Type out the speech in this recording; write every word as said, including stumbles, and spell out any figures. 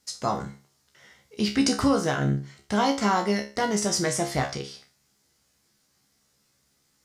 bauen. Ich biete Kurse an. Drei Tage, dann ist das Messer fertig.